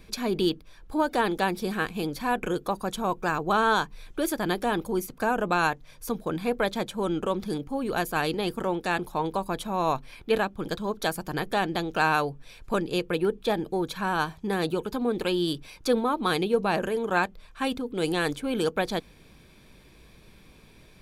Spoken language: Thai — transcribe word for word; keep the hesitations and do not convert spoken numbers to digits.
ชัยดิษฐ์ผู้ว่าการการเคหะแห่งชาติหรือกคช.กล่าวว่าด้วยสถานการณ์โควิด สิบเก้า ระบาดส่งผลให้ประชาชนรวมถึงผู้อยู่อาศัยในโครงการของกคช.ได้รับผลกระทบจากสถานการณ์ดังกล่าวพลเอกประยุทธ์จันทร์โอชานายกรัฐมนตรีจึงมอบหมายนโยบายเร่งรัดให้ทุกหน่วยงานช่วยเหลือประชาชน